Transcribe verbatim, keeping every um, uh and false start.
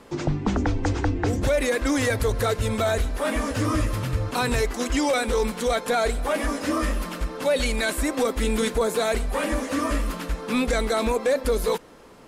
Ukweli adui yatoka gimbali, kwani ujui? Anayekujua ndo mtu hatari, kwani ujui? Kweli nasibu wapindui kwa zari, kwani ujui? Mganga Mobeto zo